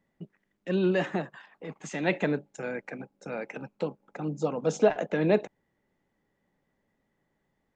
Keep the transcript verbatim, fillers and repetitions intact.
ال- التسعينات كانت كانت كانت توب، كانت ذروه. بس لا، الثمانينات